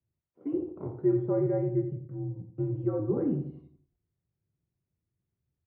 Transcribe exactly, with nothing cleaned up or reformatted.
Sim, Ok, podemos só ir então. ainda tipo um dia ou dois.